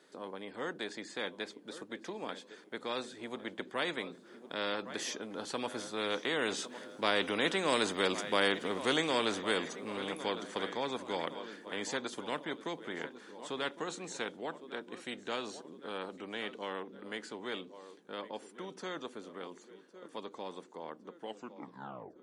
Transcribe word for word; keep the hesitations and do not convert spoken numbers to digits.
So when he heard this, he said this this would be too much, because he would be depriving uh, the sh- some of his uh, heirs by donating all his wealth, by willing all his wealth for for the cause of God. And he said this would not be appropriate. So that person said, what that if he does uh, donate or makes a will uh, of two thirds of his wealth for the cause of God? The Prophet